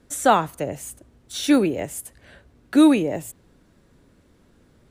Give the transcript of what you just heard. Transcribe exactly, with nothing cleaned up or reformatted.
softest, chewiest, gooeyest,